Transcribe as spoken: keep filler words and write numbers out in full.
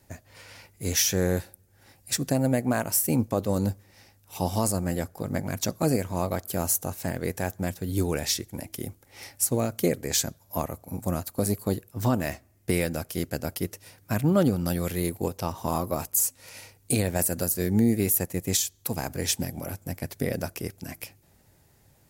És, és utána meg már a színpadon, ha hazamegy, akkor meg már csak azért hallgatja azt a felvételt, mert hogy jól esik neki. Szóval a kérdésem arra vonatkozik, hogy van-e példaképed, akit már nagyon-nagyon régóta hallgatsz, élvezed az ő művészetét, és továbbra is megmaradt neked példaképnek?